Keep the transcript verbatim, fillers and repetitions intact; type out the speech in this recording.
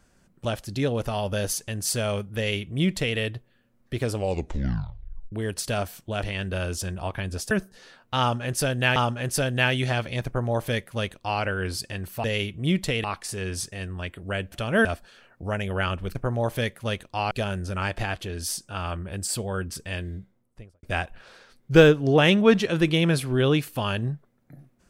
left to deal with all this. And so they mutated because of all the weird stuff Left Hand does and all kinds of stuff. Um, and so now, um, and so now you have anthropomorphic like otters and fo- they mutate foxes and like red on Earth stuff running around with anthropomorphic like odd guns and eye patches, um, and swords and things like that. The language of the game is really fun.